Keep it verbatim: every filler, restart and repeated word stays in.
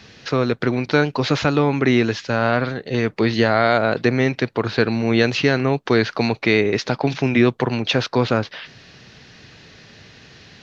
So, le preguntan cosas al hombre y el estar eh, pues ya demente por ser muy anciano, pues como que está confundido por muchas cosas.